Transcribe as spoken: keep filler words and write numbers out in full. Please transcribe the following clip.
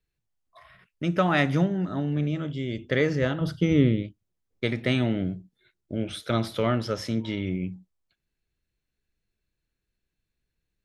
Então, é de um, é um menino de treze anos que ele tem um, uns transtornos, assim, de...